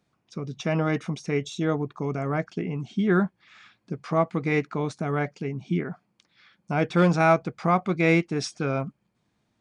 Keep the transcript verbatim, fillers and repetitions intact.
So the generate from stage zero would go directly in here. The propagate goes directly in here. Now it turns out the propagate is the